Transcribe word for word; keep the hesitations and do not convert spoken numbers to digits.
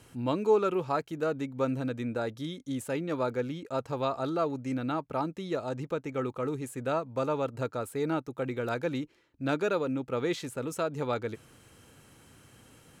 ಮಂಗೋಲರು ಹಾಕಿದ ದಿಗ್ಬಂಧನದಿಂದಾಗಿ ಈ ಸೈನ್ಯವಾಗಲೀ ಅಥವಾ ಅಲ್ಲಾವುದ್ದೀನನ ಪ್ರಾಂತೀಯ ಅಧಿಪತಿಗಳು ಕಳುಹಿಸಿದ ಬಲವರ್ಧಕ ಸೇನಾತುಕಡಿಗಳಾಗಲೀ ನಗರವನ್ನು ಪ್ರವೇಶಿಸಲು ಸಾಧ್ಯವಾಗಲಿಲ್ಲ.